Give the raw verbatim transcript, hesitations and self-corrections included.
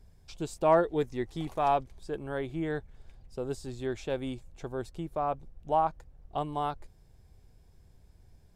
To start with your key fob sitting right here. So this is your Chevy Traverse key fob. Lock, unlock.